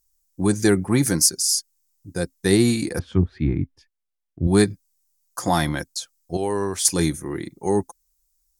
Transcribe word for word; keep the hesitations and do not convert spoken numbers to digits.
with their grievances that they associate with climate or slavery or